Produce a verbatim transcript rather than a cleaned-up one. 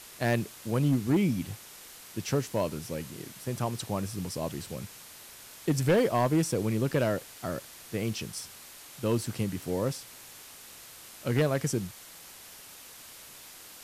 And when you read the church fathers, like Saint Thomas Aquinas is the most obvious one, it's very obvious that when you look at our, our the ancients, those who came before us, again, like I said,